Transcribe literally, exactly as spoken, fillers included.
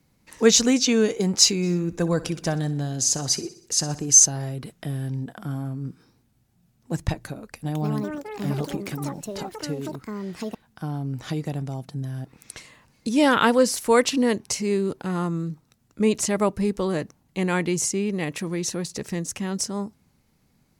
Which leads you into the work you've done in the south southeast side and um, with Petcoke. And I want to, I hope you can talk to um, how you got involved in that. Yeah, I was fortunate to um, meet several people at N R D C, Natural Resource Defense Council,